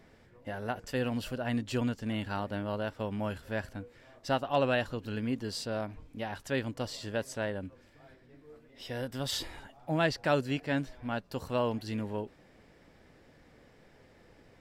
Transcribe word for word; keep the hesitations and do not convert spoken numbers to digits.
ja, twee rondes voor het einde Jonathan ingehaald en we hadden echt wel een mooi gevecht. En we zaten allebei echt op de limiet, dus uh, ja, echt twee fantastische wedstrijden. Ja, het was een onwijs koud weekend, maar toch wel om te zien hoeveel